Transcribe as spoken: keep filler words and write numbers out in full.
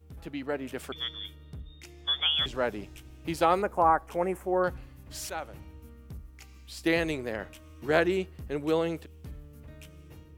to be ready to forgive. He's ready. He's on the clock twenty-four seven, standing there, ready and willing to